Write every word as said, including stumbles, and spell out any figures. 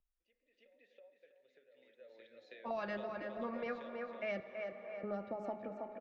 Olha, no, no meu, meu é, é, na atuação profissional.